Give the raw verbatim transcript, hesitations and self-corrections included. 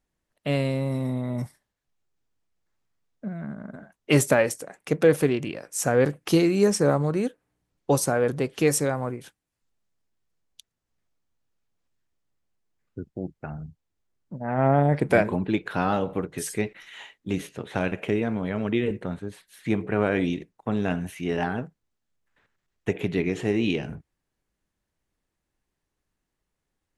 Eh, ah, esta, esta. ¿Qué preferiría? ¿Saber qué día se va a morir o saber de qué se va a morir? Qué puta. Ah, ¿qué Muy tal? complicado porque es que, listo, saber qué día me voy a morir, entonces siempre voy a vivir con la ansiedad de que llegue ese día.